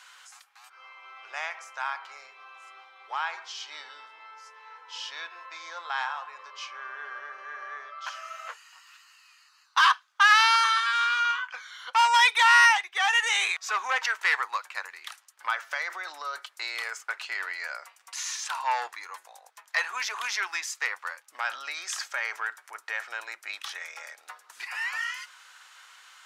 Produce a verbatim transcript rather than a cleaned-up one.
Black stockings, white shoes shouldn't be allowed in the church. Oh my God, Kennedy! So who had your favorite look, Kennedy? My favorite look is A'keria. So beautiful. And who's your, who's your least favorite? My least favorite would definitely be Jan.